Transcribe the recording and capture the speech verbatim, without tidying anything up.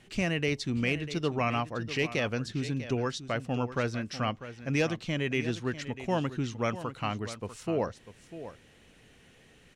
Candidates who made it to the runoff are Jake Evans, who's endorsed by former President Trump, and the other candidate is Rich McCormick, who's run for Congress before.